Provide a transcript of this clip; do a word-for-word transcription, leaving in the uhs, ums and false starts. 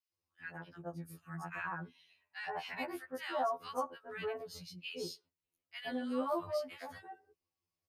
raad je dat natuurlijk van harte aan. Uh, heb ik verteld wat een branding precies is. En een logo is echt een